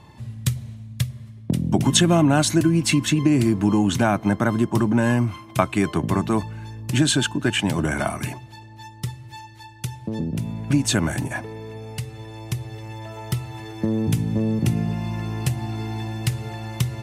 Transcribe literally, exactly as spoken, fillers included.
Pokud se vám následující příběhy budou zdát nepravděpodobné, pak je to proto, že se skutečně odehrály. Víceméně.